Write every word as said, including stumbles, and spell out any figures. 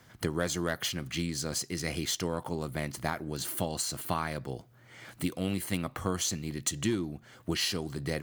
The resurrection of Jesus is a historical event that was falsifiable. The only thing a person needed to do was show the dead